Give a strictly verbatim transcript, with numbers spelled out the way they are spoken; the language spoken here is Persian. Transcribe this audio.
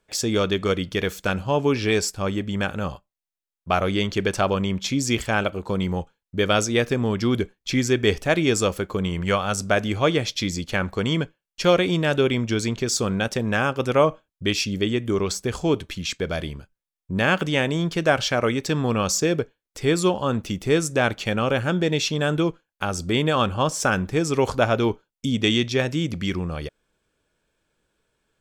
عکس یادگاری گرفتن‌ها و ژست‌های بی‌معنا. برای اینکه بتوانیم چیزی خلق کنیم و به وضعیت موجود چیز بهتری اضافه کنیم یا از بدیهایش چیزی کم کنیم، چاره ای نداریم جز اینکه سنت نقد را به شیوه درست خود پیش ببریم. نقد یعنی اینکه در شرایط مناسب تز و آنتیتز در کنار هم بنشینند و از بین آنها سنتز رخ دهد و ایده جدید بیرون آید.